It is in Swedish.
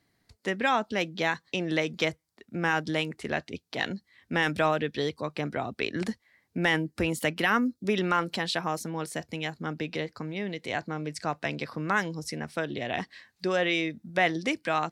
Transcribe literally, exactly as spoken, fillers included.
Det är bra att lägga inlägget med länk till artikeln med en bra rubrik och en bra bild. Men på Instagram vill man kanske ha som målsättning att man bygger ett community, att man vill skapa engagemang hos sina följare. Då är det ju väldigt bra